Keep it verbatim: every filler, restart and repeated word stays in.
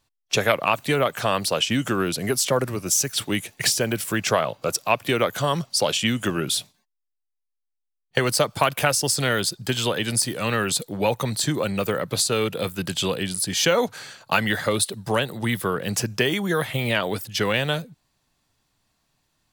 Check out optio.com slash ugurus and get started with a six-week extended free trial. That's optio.com slash ugurus. Hey, what's up, podcast listeners, digital agency owners? Welcome to another episode of the Digital Agency Show. I'm your host, Brent Weaver, and today we are hanging out with Joanna